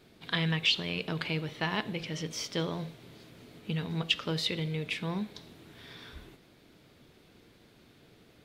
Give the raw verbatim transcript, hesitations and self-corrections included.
I'm actually okay with that because it's still, you know, much closer to neutral.